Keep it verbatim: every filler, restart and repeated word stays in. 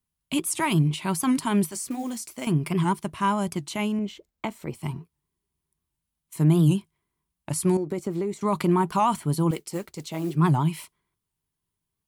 It's strange how sometimes the smallest thing can have the power to change everything. For me, a small bit of loose rock in my path was all it took to change my life.